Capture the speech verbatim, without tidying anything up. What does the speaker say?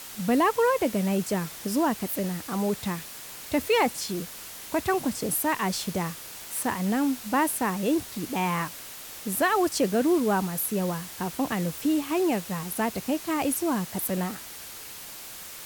Balaguro daga Niger zuwa Katsina a mota tafiya ce kwatankwacin sa'a shida, sa'annan ba sa yanki ɗaya. Za a wuce garuruwa masu yawa kafin a nufi hanyar da za ta kai ka zuwa Katsina.